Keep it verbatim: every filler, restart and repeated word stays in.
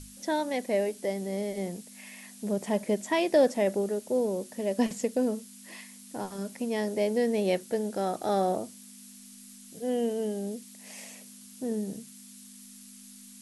처음에 배울 때는 뭐 잘 그 차이도 잘 모르고 그래가지고 어 그냥 내 눈에 예쁜 거 어. 음음. 음.